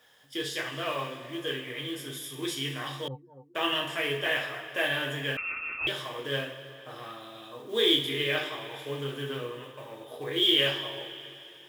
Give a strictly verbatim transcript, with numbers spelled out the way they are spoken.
就想到鱼的原因是熟悉，然后当然它也带好带来了这个也好的啊、呃、味觉也好，或者这种呃回忆也好，